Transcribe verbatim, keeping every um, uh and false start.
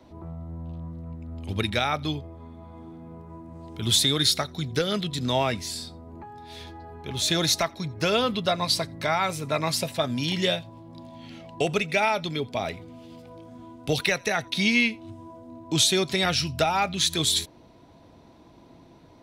Obrigado pelo Senhor estar cuidando de nós, pelo Senhor estar cuidando da nossa casa, da nossa família. Obrigado, meu Pai, porque até aqui o Senhor tem ajudado os teus filhos.